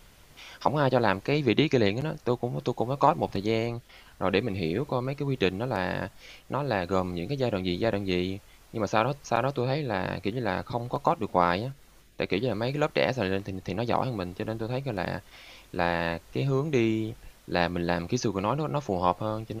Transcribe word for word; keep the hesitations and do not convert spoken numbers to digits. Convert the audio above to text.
Không ai cho làm cái vị trí cái liền đó. Tôi cũng tôi cũng có code một thời gian rồi để mình hiểu coi mấy cái quy trình nó là nó là gồm những cái giai đoạn gì giai đoạn gì. Nhưng mà sau đó sau đó tôi thấy là kiểu như là không có code được hoài á. Tại kiểu như là mấy cái lớp trẻ rồi lên thì thì nó giỏi hơn mình, cho nên tôi thấy cái là là cái hướng đi là mình làm kỹ sư của nó nó phù hợp hơn. Cho nên